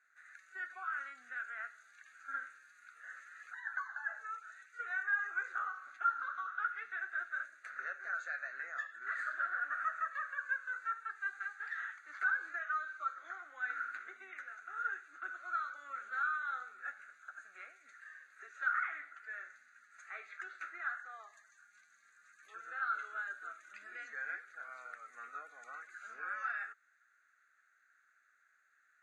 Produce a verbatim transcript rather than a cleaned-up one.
C'est pas en ligne de reste. C'est vraiment rouge encore. Bref, quand j'avalais en plus. J'espère que je ne dérange pas trop, moi, ici, là. Je suis pas trop dans vos jambes. C'est bien? C'est sharp. Hey, je couche ici à ça. On le met dans l'eau, ça. C'est correct? Demande-nous ton ventre. Ouais.